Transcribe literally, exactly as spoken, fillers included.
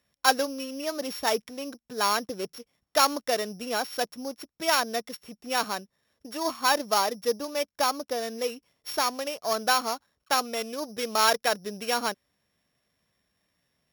Aluminium recycling plant ਵਿੱਚ ਕੰਮ ਕਰਨ ਦੀਆਂ ਸੱਚਮੁੱਚ ਭਿਆਨਕ ਸਥਿਤੀਆਂ ਹਨ ਜੋ ਹਰ ਵਾਰ ਜਦੋਂ ਮੈਂ ਕੰਮ ਕਰਨ ਲਈ ਸਾਹਮਣੇ ਆਉਂਦਾ ਹਾਂ ਤਾਂ ਮੈਨੂੰ ਬਿਮਾਰ ਕਰ ਦਿੰਦੀਆਂ ਹਨ।